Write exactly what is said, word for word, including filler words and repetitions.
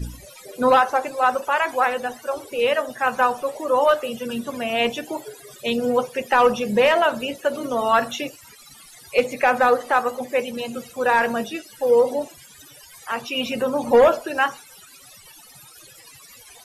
No lado, só que do lado paraguaio da fronteira, um casal procurou atendimento médico em um hospital de Bela Vista do Norte. Esse casal estava com ferimentos por arma de fogo, atingido no rosto e nas